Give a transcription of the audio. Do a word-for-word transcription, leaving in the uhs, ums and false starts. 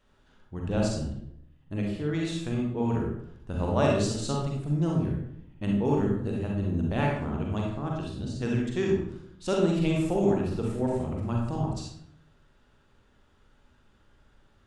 were destined, and a curious faint odor, the holitis of something familiar, an odor that had been in the background of my consciousness hitherto, suddenly came forward into the forefront of my thoughts.